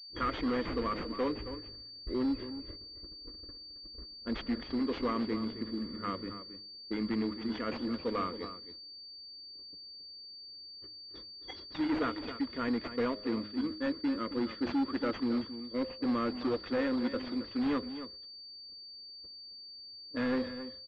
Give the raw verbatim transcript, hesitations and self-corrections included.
Taschenmesser war umsonst und ein Stück Sunderschwamm, den ich gefunden habe, den benutze ich als Unterlage. Wie gesagt, ich bin kein Experte im Flintmapping, aber ich versuche das nun trotzdem mal zu erklären, wie das funktioniert. Äh,